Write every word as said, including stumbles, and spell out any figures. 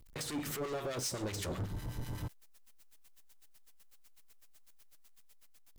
next week for another Sunday Stroll.